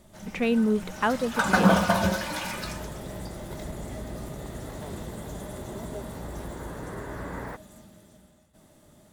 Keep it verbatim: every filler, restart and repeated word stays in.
The train moved out of the station.